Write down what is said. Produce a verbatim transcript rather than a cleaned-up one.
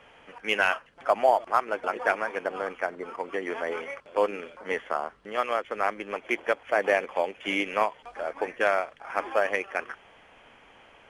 มีนาก็มอบภาพหลังจากนั้นการดำเนินการบินคงจะอยู่ในต้นเมษายนย้อนว่าสนามบินมันติดกับชายแดนของจีนเนาะก็คงจะหัดใส่ให้กัน